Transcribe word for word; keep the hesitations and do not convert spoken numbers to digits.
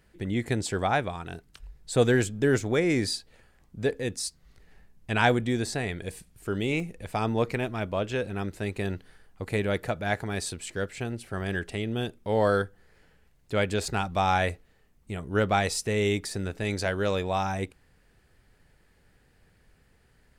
and you can survive on it. So there's there's ways that it's, and I would do the same. If for me, if I'm looking at my budget and I'm thinking, okay, do I cut back on my subscriptions from entertainment, or do I just not buy, you know, ribeye steaks and the things I really like?